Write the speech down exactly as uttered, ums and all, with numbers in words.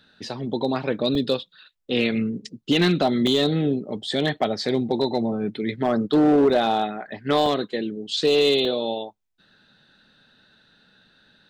quizás un poco más recónditos, eh, tienen también opciones para hacer un poco como de turismo aventura, snorkel, buceo.